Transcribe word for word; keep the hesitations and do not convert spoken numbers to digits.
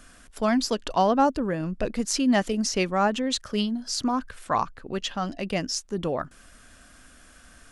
Florence looked all about the room, but could see nothing save Roger's clean smock frock, which hung against the door.